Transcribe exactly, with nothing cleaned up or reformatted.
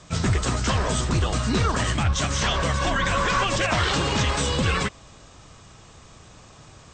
Matchup shelter, Oregon,